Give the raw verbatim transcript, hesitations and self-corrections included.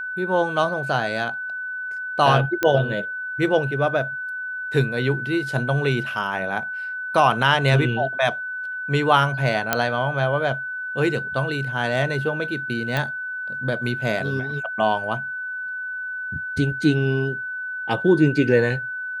พี่พงษ์น้องสงสัยอะตอครับนพี่พงษ์ว่าไงพี่พงษ์คิดว่าแบบถึงอายุที่ฉันต้องรีไทร์แล้วก่อนหน้าเนี้ยพี่พอืมงษ์แบบมีวางแผนอะไรมาบ้างไหมว่าแบบเอ้ยเดี๋ยวต้องรีไทร์แล้วในช่วงไม่กี่ปีเนี้ยแบบมีแผนอืไหมมสำรองวะจริงๆอ่ะพูดจริงๆเลยนะ